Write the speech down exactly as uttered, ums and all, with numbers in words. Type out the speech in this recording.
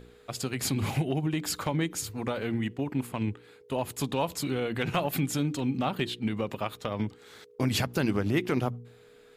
Asterix und Obelix Comics, wo da irgendwie Boten von Dorf zu Dorf zu, äh, gelaufen sind und Nachrichten überbracht haben. Und ich habe dann überlegt und habe